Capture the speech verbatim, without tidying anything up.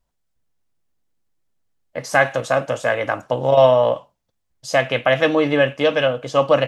Exacto, exacto. O sea que tampoco. O sea que parece muy divertido, pero que solo puedes